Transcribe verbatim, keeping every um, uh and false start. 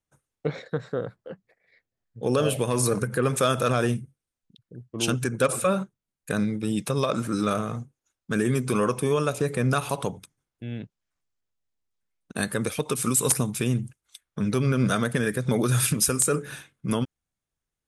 والله مش اه، بهزر، ده الكلام فعلا اتقال عليه. عشان الفلوس. تتدفى كان بيطلع ال- ملايين الدولارات ويولع فيها كأنها حطب. امم. يعني كان بيحط الفلوس أصلا فين؟ من ضمن الأماكن اللي كانت موجودة في المسلسل إن هم